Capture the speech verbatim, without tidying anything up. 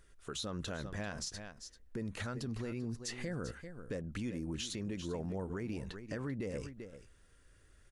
for some time past, been contemplating with terror that beauty which seemed to grow more radiant every day.